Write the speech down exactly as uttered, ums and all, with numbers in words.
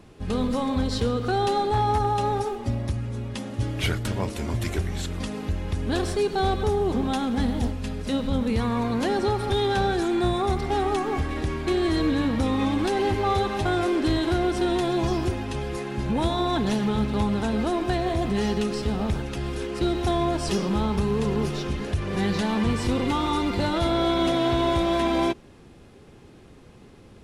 Bombone cioccolato. Certe volte non ti capisco. Merci pas pour ma mère. Tu peux bien les offrir à un autre. Il me vend les parfums des roses. Moi, les mains tendres à l'objet des douceurs. Tu passes sur ma bouche, mais jamais sur mon cœur.